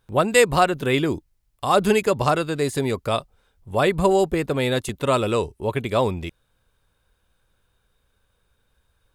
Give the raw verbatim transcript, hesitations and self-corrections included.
వందే భారత్ రైలు ఆధునిక భారతదేశం యొక్క వైభవోపేతమైన చిత్రాలలో ఒకటిగా ఉంది.